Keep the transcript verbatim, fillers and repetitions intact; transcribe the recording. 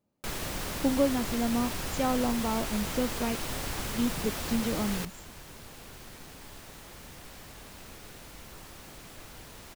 Punggol nasi lemak, xiao long bao and stir-fried beef with ginger onions.